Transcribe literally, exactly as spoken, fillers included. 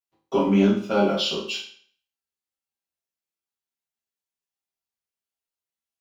Comienza a las ocho.